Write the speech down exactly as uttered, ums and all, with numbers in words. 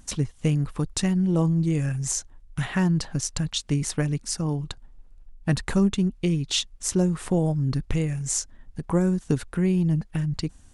thing for ten long years, a hand has touched these relics old, and coating each, slow-formed appears the growth of green and antique